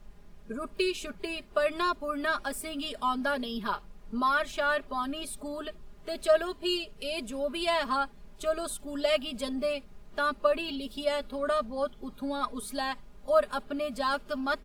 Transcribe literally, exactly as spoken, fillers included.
रुट्टी शुट्टी पढ़ना पुढ़ना असेंगी औंदा नेईं हा, मार शार पौनी स्कूल ते चलो फ्ही एह् जो बी ऐ हा चलो स्कूलै गी जंदे तां पढ़ी लिखियै थोह्ड़ा बहुत उत्थुआं उसलै होर अपने जागत मत